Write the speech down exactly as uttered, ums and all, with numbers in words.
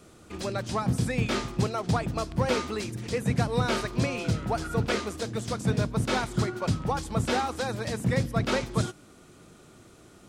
When I drop seed, when I write, my brain bleeds. Izzy got lines like me. What's on paper's the construction of a skyscraper. Watch my styles as it escapes like vapor.